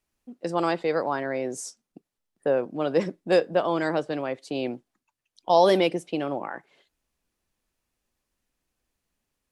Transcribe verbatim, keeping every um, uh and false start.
is one of my favorite wineries. The one of the the, the owner, husband, wife team. All they make is Pinot Noir.